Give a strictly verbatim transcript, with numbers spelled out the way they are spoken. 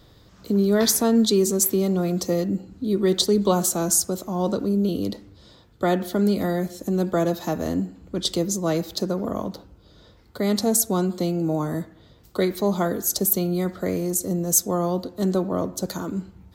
In your Son, Jesus the Anointed, you richly bless us with all that we need, bread from the earth and the bread of heaven, which gives life to the world. Grant us one thing more, grateful hearts to sing your praise in this world and the world to come.